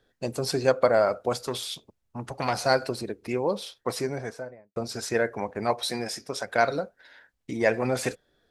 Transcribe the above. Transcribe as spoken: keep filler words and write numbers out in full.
Entonces ya para puestos un poco más altos, directivos, pues sí es necesaria. Entonces sí era como que no, pues sí necesito sacarla y algunas